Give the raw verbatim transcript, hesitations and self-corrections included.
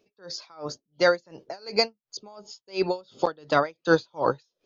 director's house there is an elegant small stable for the director's horse.